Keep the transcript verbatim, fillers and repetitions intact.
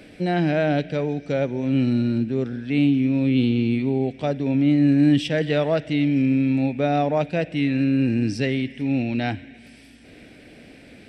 إنها كوكب دري يوقد من شجرة مباركة زيتونة